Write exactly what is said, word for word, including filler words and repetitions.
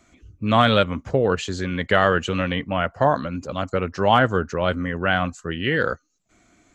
nine eleven Porsche is in the garage underneath my apartment, and I've got a driver driving me around for a year.